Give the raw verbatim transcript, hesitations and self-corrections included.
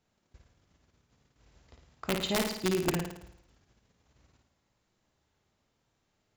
качать игры